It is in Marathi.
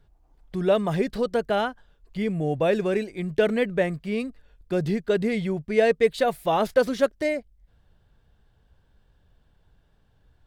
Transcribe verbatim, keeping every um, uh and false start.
तुला माहीत होतं का की मोबाईलवरील इंटरनेट बँकिंग कधीकधी यू.पी.आय. पेक्षा फास्ट असू शकते?